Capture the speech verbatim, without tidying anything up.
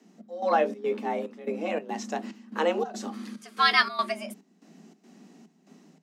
all over the U K, including here in Leicester and in Worksop. To find out more, visit